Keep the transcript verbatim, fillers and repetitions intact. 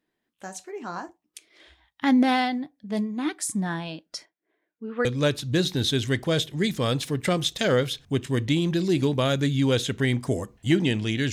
That's pretty hot. And then the next night, we were... lets businesses request refunds for Trump's tariffs, which were deemed illegal by the U S Supreme Court. Union leaders